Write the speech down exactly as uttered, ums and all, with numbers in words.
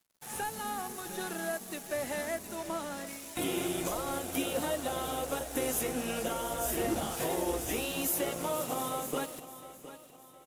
सलाम जुर्रत पे है तुम्हारी, ईमान की हलावत जिंदा है, मोदी से मोहब्बत।